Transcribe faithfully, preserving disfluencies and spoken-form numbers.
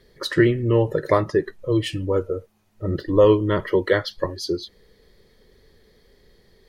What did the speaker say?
extreme North Atlantic Ocean weather, and low natural gas prices.